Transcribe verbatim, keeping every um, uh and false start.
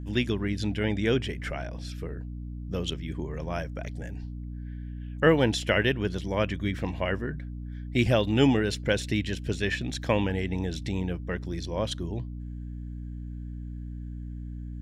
legal reason during the O J trials, for those of you who were alive back then. Irwin started with his law degree from Harvard. He held numerous prestigious positions, culminating as dean of Berkeley's law school.